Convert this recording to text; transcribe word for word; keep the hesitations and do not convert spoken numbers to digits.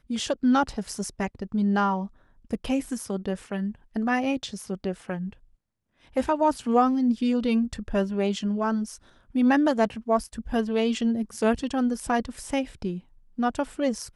You should not have suspected me now. The case is so different, and my age is so different. If I was wrong in yielding to persuasion once, remember that it was to persuasion exerted on the side of safety, not of risk.